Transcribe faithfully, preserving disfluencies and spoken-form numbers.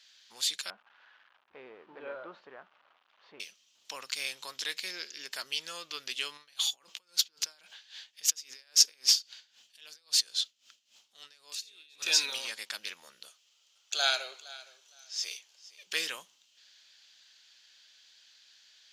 música eh, de la industria, sí. Porque encontré que el, el camino donde yo mejor puedo explotar estas ideas es en los negocios. Un negocio, sí, una entiendo. Semilla que cambia el mundo. Claro, claro, claro. Sí, sí. Pero